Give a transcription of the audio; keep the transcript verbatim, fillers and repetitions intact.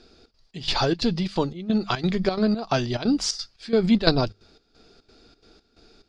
Ich halte die von Ihnen eingegangene Allianz für widernatürlich.